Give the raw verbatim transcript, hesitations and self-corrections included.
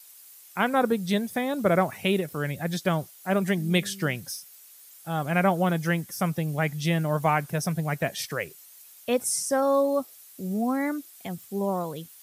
I'm not a big gin fan, but I don't hate it for any. I just don't. I don't drink mixed drinks, um, and I don't want to drink something like gin or vodka, something like that straight. It's so warm and florally.